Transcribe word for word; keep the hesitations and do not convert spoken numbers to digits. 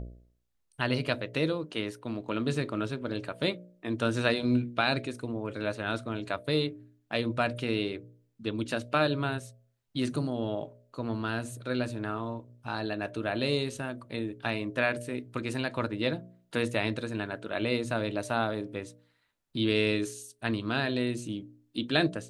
al eje cafetero, que es como Colombia se conoce por el café. Entonces hay un parques como relacionados con el café, hay un parque de, de muchas palmas y es como, como más relacionado a la naturaleza, eh, a adentrarse, porque es en la cordillera, entonces te adentras en la naturaleza, ves las aves, ves y ves animales y, y plantas.